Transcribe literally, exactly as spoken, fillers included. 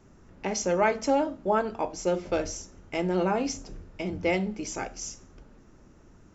as a writer one observes first analyses and then decides